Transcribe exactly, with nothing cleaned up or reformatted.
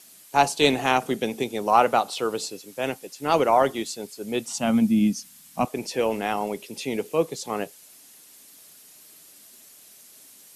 Past day and a half, we've been thinking a lot about services and benefits. And I would argue since the mid seventies up until now, and we continue to focus on it,